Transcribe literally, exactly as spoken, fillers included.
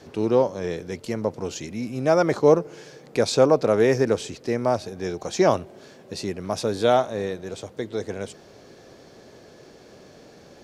futuro eh, de quién va a producir. Y, y nada mejor que hacerlo a través de los sistemas de educación, es decir, más allá eh, de los aspectos de generación.